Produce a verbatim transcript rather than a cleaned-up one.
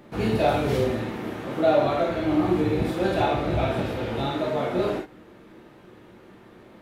ఇది చాలా బాగుంది. ఇప్పుడు ఆ వాటర్ మనం బిల్డింగ్స్లో చాలా మంది కాల్ చేస్తారు. దాంతోపాటు